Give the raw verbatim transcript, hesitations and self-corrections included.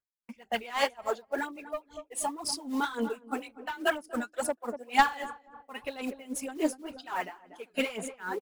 Secretaría de Desarrollo Económico, estamos sumando y conectándolos con otras oportunidades, porque la intención es muy clara, que crezcan,